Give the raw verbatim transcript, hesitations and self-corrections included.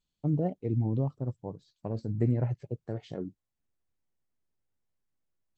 الكلام ده الموضوع اختلف خالص، خلاص الدنيا راحت في حته وحشه قوي.